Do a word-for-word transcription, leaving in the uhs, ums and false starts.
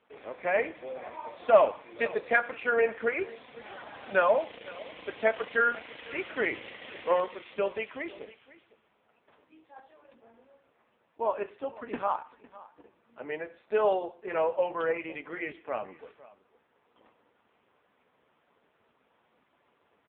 Okay? So, did the temperature increase? No. The temperature decreased, or it's still decreasing. Well, it's still pretty hot. I mean, it's still, you know, over eighty degrees probably.